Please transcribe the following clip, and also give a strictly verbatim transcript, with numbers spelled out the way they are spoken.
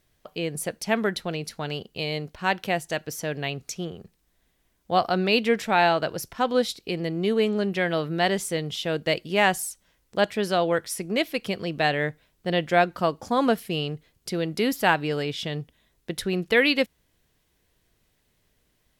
in September twenty twenty in podcast episode nineteen. While a major trial that was published in the New England Journal of Medicine showed that, yes, letrozole works significantly better than a drug called clomiphene to induce ovulation, between thirty to